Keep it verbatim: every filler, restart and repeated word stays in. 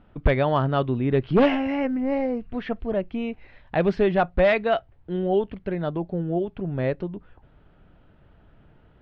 Vou pegar um Arnaldo Lira aqui, é, é, puxa por aqui. Aí você já pega um outro treinador com outro método,